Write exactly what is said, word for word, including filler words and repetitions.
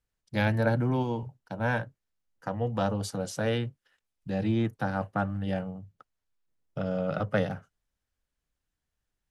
Jangan nyerah dulu, karena kamu baru selesai dari tahapan yang eh, apa ya?